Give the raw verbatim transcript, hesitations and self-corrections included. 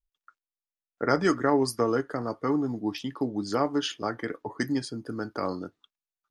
Radio grało z daleka na pełnym głośniku łzawy szlagier ohydnie sentymentalny.